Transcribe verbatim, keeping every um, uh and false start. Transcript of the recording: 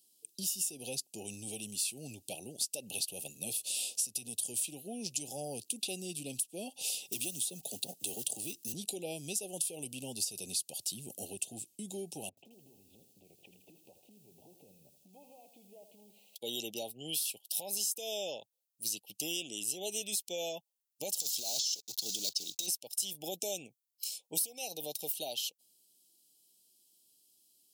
Ici c'est Brest pour une nouvelle émission où nous parlons Stade Brestois vingt-neuf. C'était notre fil rouge durant toute l'année du LAMSport. Eh bien nous sommes contents de retrouver Nicolas. Mais avant de faire le bilan de cette année sportive, on retrouve Hugo pour un tour d'horizon de l'actualité sportive bretonne. Bonjour à toutes et à tous. Soyez les bienvenus sur Transistor. Vous écoutez les évadés du sport, votre flash autour de l'actualité sportive bretonne. Au sommaire de votre flash,